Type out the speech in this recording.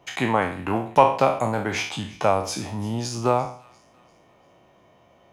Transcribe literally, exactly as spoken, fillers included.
Ptáčky mají doupata a nebeští ptáci hnízda.